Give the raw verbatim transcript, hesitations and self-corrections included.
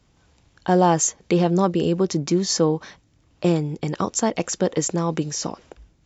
alas they have not been able to do so and an outside expert is now being sought